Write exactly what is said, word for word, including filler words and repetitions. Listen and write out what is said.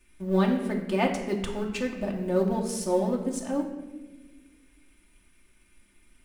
One forget the tortured but noble soul of this oak?